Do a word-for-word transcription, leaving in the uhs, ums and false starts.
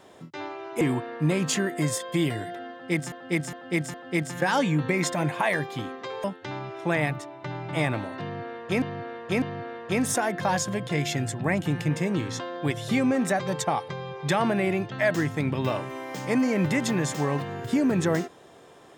Two, nature is feared. It's, it's, it's, it's value based on hierarchy. Plant, animal. In, in, inside classifications, ranking continues, with humans at the top, dominating everything below. In the indigenous world, humans are